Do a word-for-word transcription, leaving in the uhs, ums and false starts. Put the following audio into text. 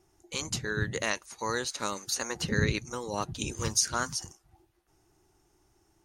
Interred at Forest Home Cemetery, Milwaukee, Wisconsin.